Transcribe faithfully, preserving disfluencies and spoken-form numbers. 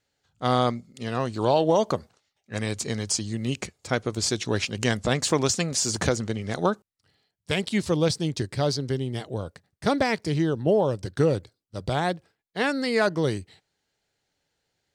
um, you know, you're all welcome. And it's, and it's a unique type of a situation. Again, thanks for listening. This is the Cousin Vinny Network. Thank you for listening to Cousin Vinny Network. Come back to hear more of the good, the bad, and the ugly.